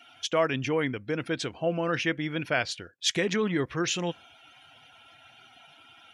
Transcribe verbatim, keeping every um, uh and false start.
Start enjoying the benefits of homeownership even faster. Schedule your personal